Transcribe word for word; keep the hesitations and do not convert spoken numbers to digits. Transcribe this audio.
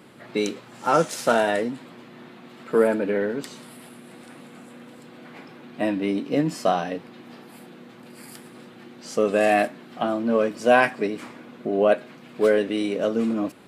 the outside parameters and the inside, so that I'll know exactly what where the aluminum